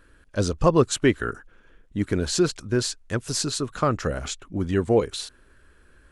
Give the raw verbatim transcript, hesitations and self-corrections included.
As a public speaker, you can assist this emphasis of contrast with your voice.